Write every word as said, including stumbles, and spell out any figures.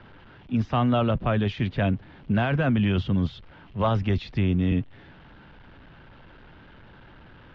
insanlarla paylaşırken nereden biliyorsunuz vazgeçtiğini,